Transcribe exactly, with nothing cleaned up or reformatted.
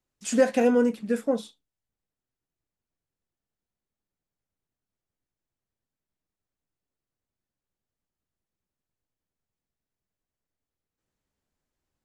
Titulaire carrément en équipe de France.